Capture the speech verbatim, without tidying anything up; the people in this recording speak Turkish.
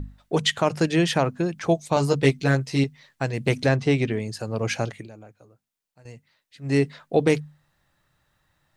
O çıkartacağı şarkı çok fazla beklenti hani beklentiye giriyor insanlar o şarkıyla alakalı. Hani şimdi o